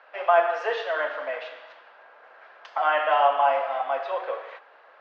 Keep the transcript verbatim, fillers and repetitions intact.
my positioner information and uh, my, uh, my tool code.